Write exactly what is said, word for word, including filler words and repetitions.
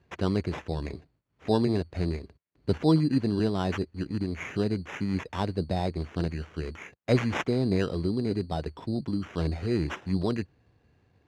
stomach is forming, forming an opinion. Before you even realize it, you're eating shredded cheese out of the bag in front of your fridge. As you stand there illuminated by the cool blue friend haze, you wonder